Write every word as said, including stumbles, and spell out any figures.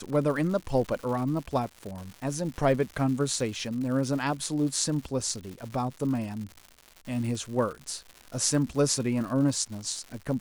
whether in the pulpit or on the platform, as in private conversation, there is an absolute simplicity about the man and his words, a simplicity and earnestness, a